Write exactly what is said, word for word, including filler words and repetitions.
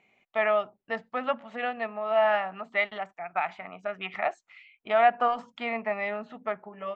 pero después lo pusieron de moda, no sé, las Kardashian y esas viejas, y ahora todos quieren tener un superculote